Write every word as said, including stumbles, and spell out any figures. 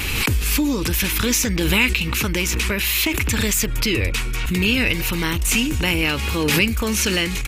Voel de verfrissende werking van deze perfecte receptuur. Meer informatie bij jouw ProWin-consulent